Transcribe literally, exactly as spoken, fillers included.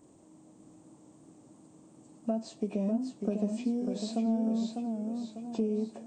Let's begin with a few slow, deep